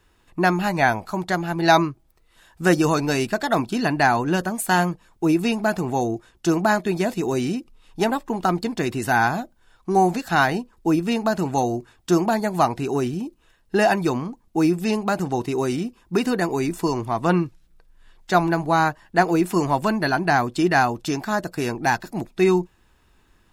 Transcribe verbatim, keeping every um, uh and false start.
năm hai không hai lăm. Về dự hội nghị có các đồng chí lãnh đạo Lê Tấn Sang, Ủy viên Ban Thường vụ, Trưởng ban Tuyên giáo Thị ủy, Giám đốc Trung tâm Chính trị thị xã, Ngô Viết Hải, Ủy viên Ban Thường vụ, Trưởng ban Dân vận Thị ủy, Lê Anh Dũng, Ủy viên Ban Thường vụ Thị ủy, Bí thư Đảng ủy phường Hòa Vinh. Trong năm qua, Đảng ủy phường Hòa Vinh đã lãnh đạo chỉ đạo triển khai thực hiện đạt các mục tiêu